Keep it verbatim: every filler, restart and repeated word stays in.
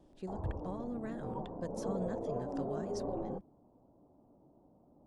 She looked all around, but saw nothing of the wise woman.